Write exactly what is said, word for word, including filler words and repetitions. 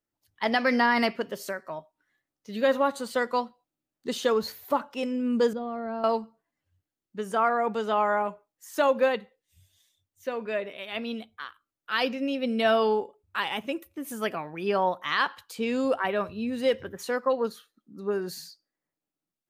At number nine, I put The Circle. Did you guys watch The Circle? This show is fucking bizarro. Bizarro, bizarro. So good. So good. I mean, I didn't even know. I, I think that this is like a real app too. I don't use it, but The Circle was was